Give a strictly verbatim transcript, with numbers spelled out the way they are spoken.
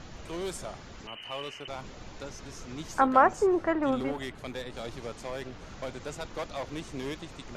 größer. Na, Paulus, das ist nicht so ganz die Logik, von der ich euch überzeugen wollte. Das hat Gott auch nicht nötig. Die